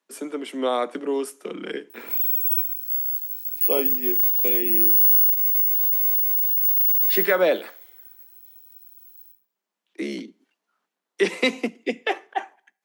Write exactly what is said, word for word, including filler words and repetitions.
بس انت مش معتبره وسط ولا ايه؟ طيب طيب شيكابالا. ايه